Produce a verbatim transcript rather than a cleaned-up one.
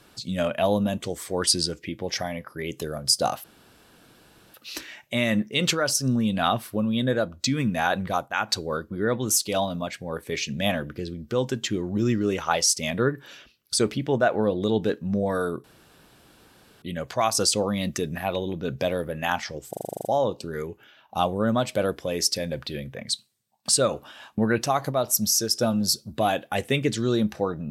you know, elemental forces of people trying to create their own stuff. And interestingly enough, when we ended up doing that and got that to work, we were able to scale in a much more efficient manner because we built it to a really, really high standard. So people that were a little bit more, you know, process oriented and had a little bit better of a natural follow through, uh, were in a much better place to end up doing things. So we're going to talk about some systems, but I think it's really important